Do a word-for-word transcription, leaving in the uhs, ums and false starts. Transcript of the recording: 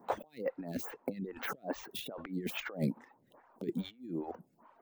Quietness and in trust shall be your strength, but you